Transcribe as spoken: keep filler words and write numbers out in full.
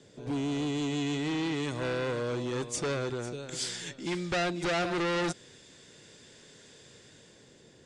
بیهای تره این بندم رو